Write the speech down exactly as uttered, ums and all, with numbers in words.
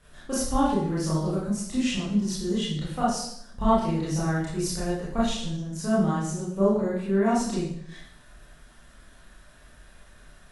was partly the result of a constitutional indisposition to fuss, partly a desire to be spared the questions and surmises of vulgar curiosity.